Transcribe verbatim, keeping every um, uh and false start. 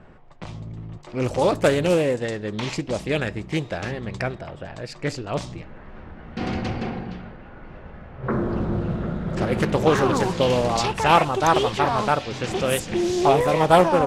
El juego está lleno de, de, de mil situaciones distintas, ¿eh? Me encanta, o sea, es que es la hostia. Sabéis que estos juegos suelen ser todo avanzar, matar, avanzar, matar. Pues esto es avanzar, matar, pero